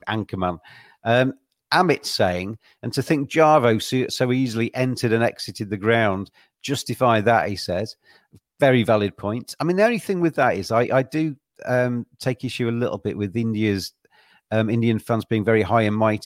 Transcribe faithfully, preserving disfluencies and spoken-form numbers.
Anchorman. Um, Amit's saying, and to think Jarvo so, so easily entered and exited the ground, justify that, he says. Very valid point. I mean, the only thing with that is I, I do um, take issue a little bit with India's um, Indian fans being very high and mighty